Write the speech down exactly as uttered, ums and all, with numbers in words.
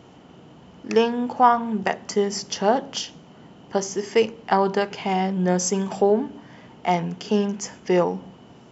Leng Kwang Baptist Church, Pacific Elder Care Nursing Home and Kent Vale